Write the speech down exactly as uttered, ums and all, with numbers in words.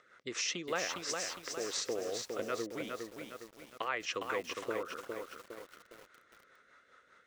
If she lasts, poor soul, another week, I shall go before her.